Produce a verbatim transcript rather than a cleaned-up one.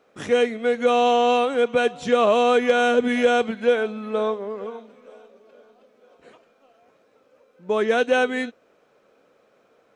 خیمگاه بچه های ابی عبدالله باید همین